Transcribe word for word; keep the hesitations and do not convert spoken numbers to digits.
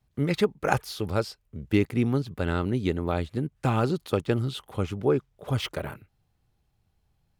مےٚ چھےٚ پرٛٮ۪تھ صبحس بیکری منٛز بناونہٕ ینہٕ واجنٮ۪ن تازٕ ژۄچین ہٕنز خوشبو خۄش کران۔